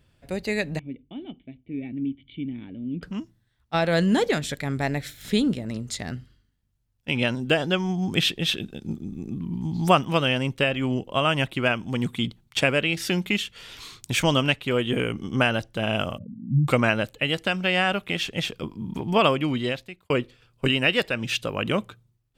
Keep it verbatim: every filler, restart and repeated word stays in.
pöttyögött, de hogy alapvetően mit csinálunk, hm? arról nagyon sok embernek fingja nincsen. Igen, de, de és, és van, van olyan interjú alany, akivel mondjuk így cseverészünk is, és mondom neki, hogy mellette, a munka mellett egyetemre járok, és, és valahogy úgy értik, hogy, hogy én egyetemista vagyok,